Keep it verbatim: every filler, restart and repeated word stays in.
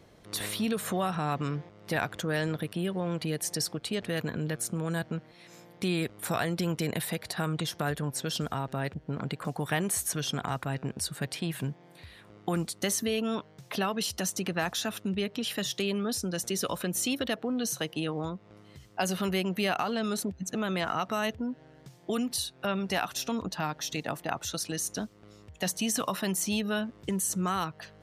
Viele Vorhaben der aktuellen Regierung, die jetzt diskutiert werden in den letzten Monaten, die vor allen Dingen den Effekt haben, die Spaltung zwischen Arbeitenden und die Konkurrenz zwischen Arbeitenden zu vertiefen. Und deswegen glaube ich, dass die Gewerkschaften wirklich verstehen müssen, dass diese Offensive der Bundesregierung, also von wegen wir alle müssen jetzt immer mehr arbeiten und ähm, der Acht-Stunden-Tag steht auf der Abschussliste, dass diese Offensive ins Mark